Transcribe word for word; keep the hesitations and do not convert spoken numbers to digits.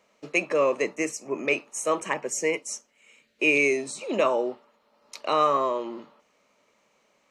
think of that this would make some type of sense is, you know, um,